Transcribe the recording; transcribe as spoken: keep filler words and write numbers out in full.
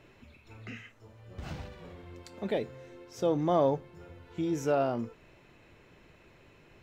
Okay, so Mo, he's um,